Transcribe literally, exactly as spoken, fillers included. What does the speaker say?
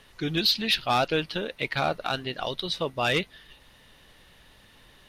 Genüsslich radelte Eckhart an den Autos vorbei.